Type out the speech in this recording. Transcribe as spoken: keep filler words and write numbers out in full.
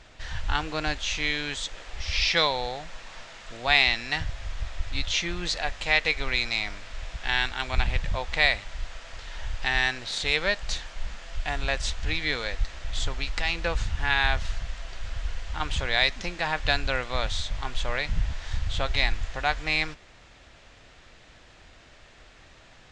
I'm gonna choose show when you choose a category name, and I'm gonna hit OK and save it, and let's preview it. So we kind of have, I'm sorry, I think I have done the reverse. I'm sorry. So again, product name,